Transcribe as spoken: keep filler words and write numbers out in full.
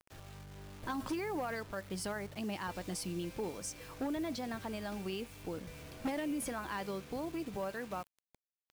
Ang Clearwater Park Resort ay may apat na swimming pools. Una na dyan ang kanilang wave pool. Meron din silang adult pool with water bucket